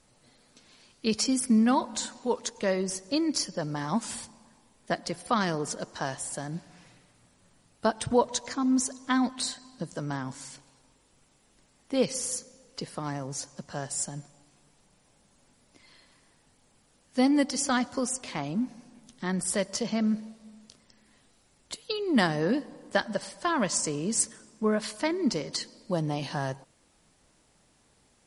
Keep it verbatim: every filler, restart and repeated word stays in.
It is not what goes into the mouth that defiles a person, but what comes out of the mouth. This defiles a person. Then the disciples came and said to him, "Do you know that the Pharisees were offended when they heard?"